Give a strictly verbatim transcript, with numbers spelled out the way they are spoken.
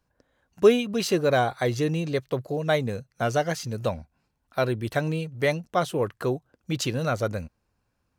बै बैसोगोरा आइजोनि लेपटपखौ नायनो नाजागासिनो दं आरो बिथांनि बेंक पासवर्डखौ मिथिनो नाजादों।